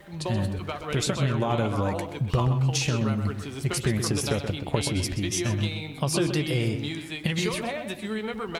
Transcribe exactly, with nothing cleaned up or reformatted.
There's certainly a lot of like bone-chilling experiences throughout the course of this piece. And also did a interview. Show of hands if you remember